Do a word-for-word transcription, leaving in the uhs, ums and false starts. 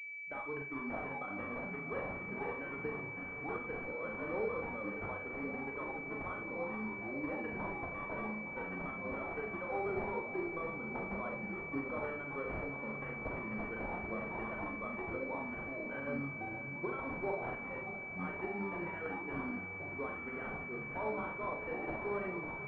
That would have been the fantastic way. It had never been. Once it was, and almost known as like the being the dog of the platform. In the top, certain platform outfits, you know, all those sort of big moments, like, we've got to remember at some point, that, well, depends on that, but what? Um, when I was watching it, I didn't inherently, like, react to, oh my god, they're destroying